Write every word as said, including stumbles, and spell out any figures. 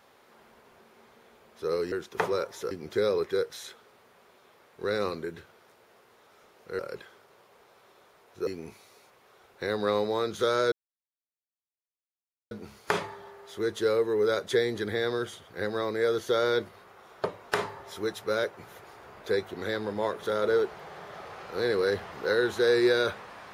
So here's the flat side. You can tell that that's rounded. So you can hammer on one side, switch over without changing hammers, hammer on the other side, switch back, take your hammer marks out of it. Anyway, there's a uh,